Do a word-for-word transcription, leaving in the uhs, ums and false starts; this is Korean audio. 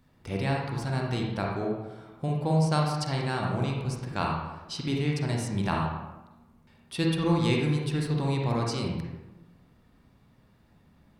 대략 도산한 데 있다고 홍콩 사우스차이나 모닝포스트가 십일 일 전했습니다. 최초로 예금 인출 소동이 벌어진